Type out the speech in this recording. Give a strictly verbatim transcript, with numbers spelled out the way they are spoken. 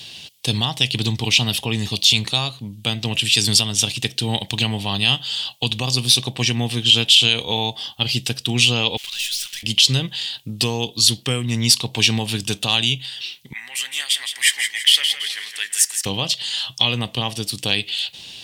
Tematy, jakie będą poruszane w kolejnych odcinkach, będą oczywiście związane z architekturą oprogramowania, od bardzo wysokopoziomowych rzeczy o architekturze, o podejściu strategicznym, do zupełnie niskopoziomowych detali. Może nie aż na poziomie czemu będziemy tutaj dyskutować, ale naprawdę tutaj